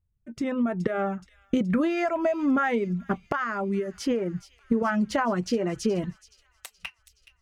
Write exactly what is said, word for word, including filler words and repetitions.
Tin mada idwiro me mail apar wiye acel i wang cawa acel acel.